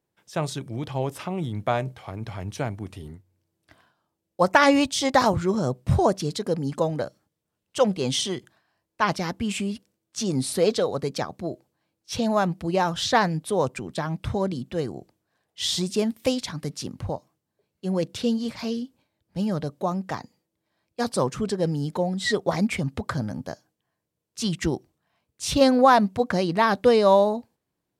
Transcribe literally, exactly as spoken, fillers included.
像是无头苍蝇般团团转不停。我大约知道如何破解这个迷宫了，重点是大家必须紧随着我的脚步，千万不要擅作主张脱离队伍。时间非常的紧迫，因为天一黑，没有了光感，要走出这个迷宫是完全不可能的。记住，千万不可以落队哦。